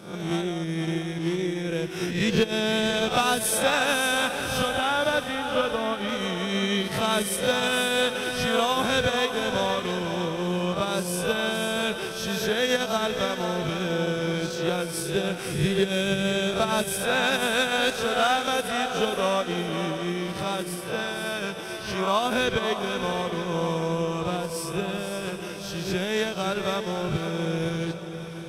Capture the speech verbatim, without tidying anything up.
دیگه بسته شدم از این جدایی خسته شیراه بین ما رو بسته شیشه قلبمو بشکسته دیگه بسته شدم از این جدایی خسته شیراه بین ما رو بسته شیشه قلبمو بشکسته